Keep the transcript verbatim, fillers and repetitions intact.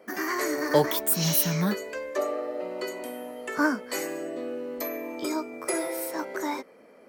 お狐様。あ、約束。